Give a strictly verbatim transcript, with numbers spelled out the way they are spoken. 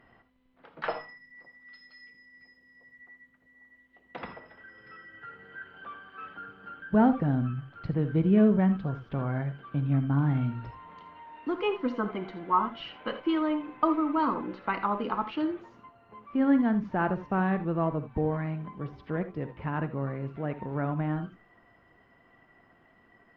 Welcome to the video rental store in your mind. Looking for something to watch, but feeling overwhelmed by all the options? Feeling unsatisfied with all the boring, restrictive categories like romance,